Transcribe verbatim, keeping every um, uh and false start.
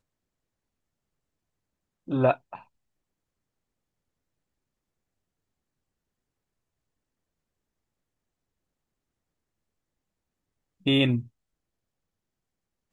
لا. مين؟